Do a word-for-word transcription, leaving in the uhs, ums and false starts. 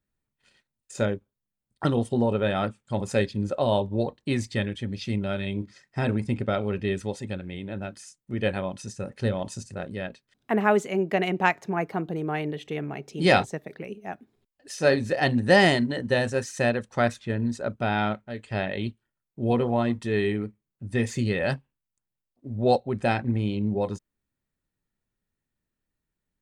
So an awful lot of A I conversations are, what is generative machine learning? How do we think about what it is? What's it going to mean? And that's, we don't have answers to that, clear answers to that yet. And how is it going to impact my company, my industry, and my team yeah. specifically? Yeah. So, and then there's a set of questions about, okay, what do I do this year? What would that mean? What does